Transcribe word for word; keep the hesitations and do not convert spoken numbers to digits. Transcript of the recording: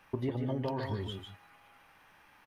Pour dire non dangereuse.